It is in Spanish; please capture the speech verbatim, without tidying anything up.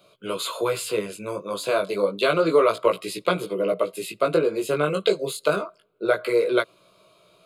los jueces, ¿no? O sea, digo, ya no digo las participantes, porque a la participante le dicen, ah, ¿no te gusta? La que, la